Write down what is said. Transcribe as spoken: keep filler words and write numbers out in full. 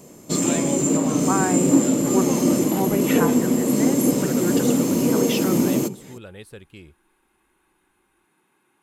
Number five, work when you already have your business, but you're just really, really struggling. School అనేసరికి